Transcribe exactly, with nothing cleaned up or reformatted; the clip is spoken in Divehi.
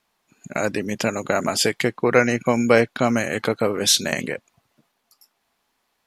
އަދި މިތަނުގައި މަސައްކަތް ކުރަނީ ކޮން ބައެއް ކަމެއް އެކަކަށްވެސް ނޭނގެ